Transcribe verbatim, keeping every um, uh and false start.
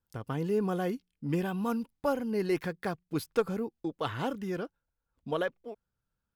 तपाईँले मलाई मेरा मनपर्ने लेखकका पुस्तकहरू उपहार दिएर मलाई पु